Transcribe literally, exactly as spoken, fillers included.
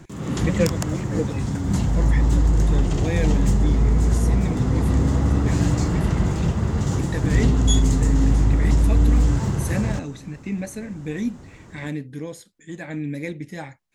فكرة القدرة برضه حتة الصغير ولا الكبير السن مش بيفرق انت بعيد انت بعيد فترة سنة او سنتين مثلا بعيد عن الدراسة بعيد عن المجال بتاعك